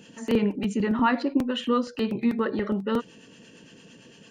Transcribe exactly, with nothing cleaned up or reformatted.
sehen, wie sie den heutigen Beschluss gegenüber ihren Bürgern